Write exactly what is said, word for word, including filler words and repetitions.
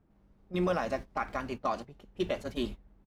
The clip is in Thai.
นี่เมื่อไหร่จะตัดการติดต่อจากพี่พี่เป็ดสักที